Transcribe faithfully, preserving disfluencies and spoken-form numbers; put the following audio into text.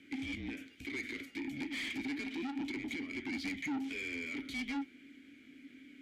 in tre cartelle. Le cartelle potremmo chiamare per esempio eh, archivio